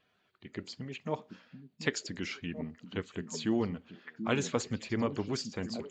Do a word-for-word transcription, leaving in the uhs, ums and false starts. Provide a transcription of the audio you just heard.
Die gibt es nämlich noch. Texte geschrieben, Reflexion, alles was mit Thema Bewusstsein zu